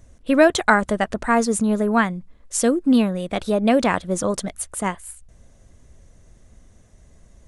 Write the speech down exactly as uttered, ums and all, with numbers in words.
He wrote to Arthur that the prize was nearly won, so nearly that he had no doubt of his ultimate success.